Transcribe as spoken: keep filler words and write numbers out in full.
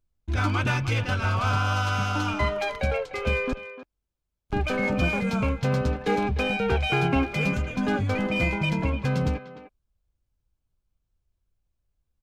Kamada kedalawa